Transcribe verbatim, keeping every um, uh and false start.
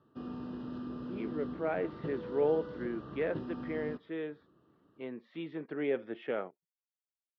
He reprised his role through guest appearances in season three of the show.